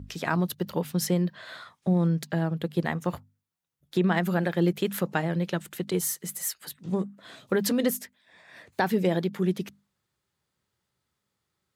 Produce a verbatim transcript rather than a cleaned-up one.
wirklich armutsbetroffen sind. Und äh, da gehen einfach, gehen wir einfach an der Realität vorbei. Und ich glaube, für das ist das, was, oder zumindest dafür wäre die Politik